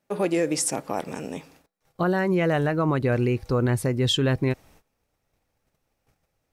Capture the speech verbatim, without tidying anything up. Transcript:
hogy ő vissza akar menni. A lány jelenleg a Magyar Légtornász Egyesületnél